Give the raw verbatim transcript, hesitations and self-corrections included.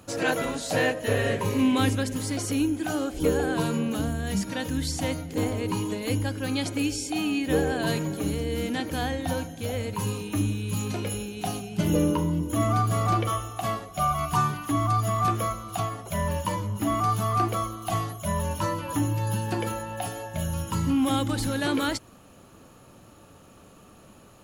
Κρατούσε μας βαστούσε συντροφιά, μας κρατούσε τέρι δέκα χρόνια στη σειρά και ένα καλοκαίρι. Μα πως όλα μας